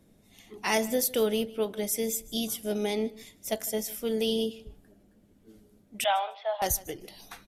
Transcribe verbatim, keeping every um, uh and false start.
As the story progresses, each woman successfully drowns her husband.